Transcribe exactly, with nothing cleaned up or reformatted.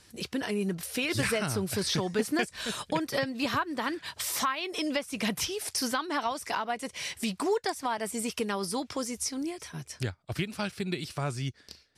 Ich bin eigentlich eine Fehlbesetzung ja. fürs Showbusiness. Und ähm, wir haben dann fein investigativ zusammen herausgearbeitet, wie gut das war, dass sie sich genau so positioniert hat. Ja, auf jeden Fall finde ich, war sie